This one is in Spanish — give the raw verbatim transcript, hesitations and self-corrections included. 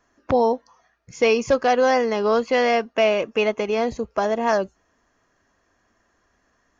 Poe se hizo cargo del negocio de piratería de sus padres adoptivos.